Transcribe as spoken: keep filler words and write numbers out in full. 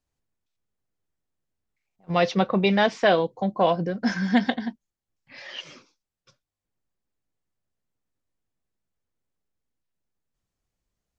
É uma ótima combinação, concordo.